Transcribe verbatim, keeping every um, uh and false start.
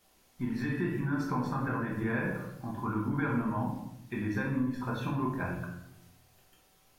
Ils étaient une instance intermédiaire entre le gouvernement et les administrations locales.